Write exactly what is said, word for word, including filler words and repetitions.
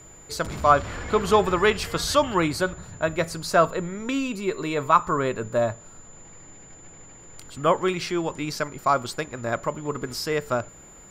seventy-five comes over the ridge for some reason and gets himself immediately evaporated there. So not really sure what the E seventy-five was thinking there. Probably would have been safer